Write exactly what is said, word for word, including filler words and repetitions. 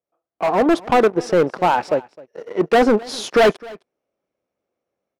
are almost part of the same class. Like, it doesn't strike